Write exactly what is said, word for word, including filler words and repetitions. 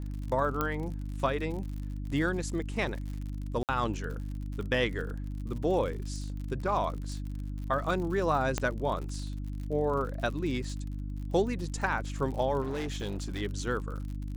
bartering, fighting, the earnest mechanic, the lounger, the beggar, the boys, the dogs, are unrealized at once, or, at least, wholly detached from all relation to the observer.